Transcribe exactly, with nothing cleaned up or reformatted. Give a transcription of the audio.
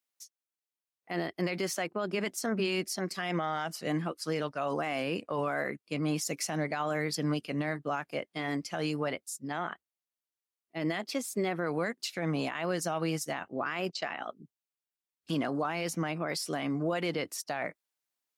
And, and they're just like, well, give it some bute, some time off, and hopefully it'll go away, or give me six hundred dollars and we can nerve block it and tell you what it's not. And that just never worked for me. I was always that why child. You know, why is my horse lame? What did it start?